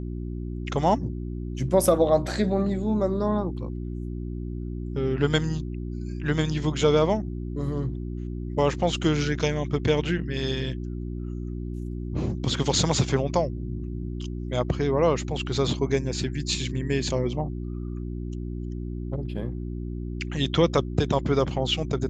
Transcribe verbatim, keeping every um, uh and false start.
Comment? Tu penses avoir un très bon niveau maintenant, là, ou pas? Euh, le même, ni- le même niveau que j'avais avant? Mhm. Bon, je pense que j'ai quand même un peu perdu, mais parce que forcément ça fait longtemps. Mais après, voilà, je pense que ça se regagne assez vite si je m'y mets sérieusement. Ok. Et toi, t'as peut-être un peu d'appréhension, t'as peut-être